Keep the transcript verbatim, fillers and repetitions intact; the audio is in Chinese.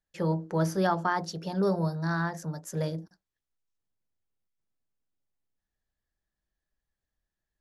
求博士要发几篇论文啊，什么之类的。